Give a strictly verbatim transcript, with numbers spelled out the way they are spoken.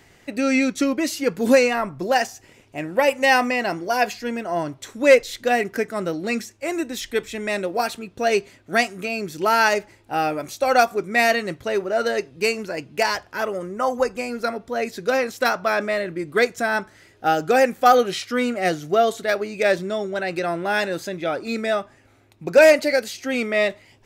Do YouTube, it's your boy, I'm Blessed, and right now, man, I'm live streaming on Twitch. Go ahead and click on the links in the description, man, to watch me play ranked games live. Uh, I'm start off with Madden and play with other games I got. I don't know what games I'm gonna play, so go ahead and stop by, man. It'll be a great time. Uh, go ahead and follow the stream as well, so that way you guys know when I get online. It'll send y'all an email. But go ahead and check out the stream, man.